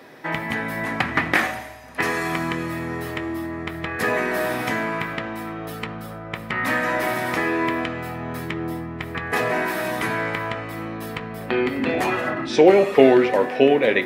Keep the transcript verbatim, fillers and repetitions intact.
Soil cores are pulled at a